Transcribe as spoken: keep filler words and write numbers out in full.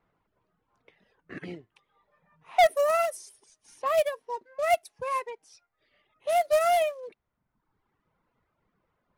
I've lost sight of the white rabbit, and I'm